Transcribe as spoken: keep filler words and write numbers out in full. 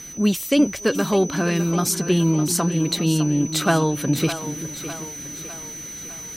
We think that the whole poem must have been something between twelve and fifteen.